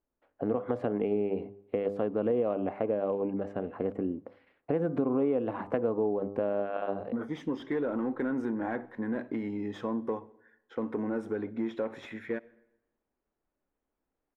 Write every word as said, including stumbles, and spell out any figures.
هنروح مثلا ايه, إيه صيدلية ولا حاجة، اقول مثلا الحاجات ال... الحاجات الضرورية اللي هحتاجها جوه انت. مفيش مشكلة، أنا ممكن أنزل معاك ننقي شنطة شنطة مناسبة للجيش تعرف تشيل فيها.